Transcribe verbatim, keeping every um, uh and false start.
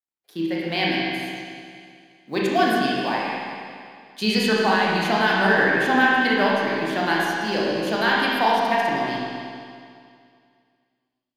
Keep the commandments. Which ones? He inquired. Jesus replied, You shall not murder, you shall not commit adultery, you shall not steal, you shall not give false testimony.